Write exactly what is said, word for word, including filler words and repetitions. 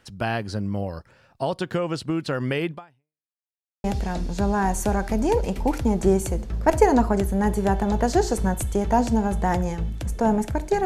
bags, and more. All Tecovas boots are made by... Метром, жилая сорок один и кухня десять. Квартира находится на девятом этаже шестнадцатиэтажного здания. Стоимость квартиры